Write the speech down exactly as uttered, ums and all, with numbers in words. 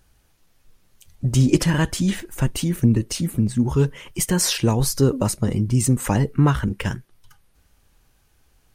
Die iterativ vertiefende Tiefensuche ist das Schlauste, was man in diesem Fall machen kann.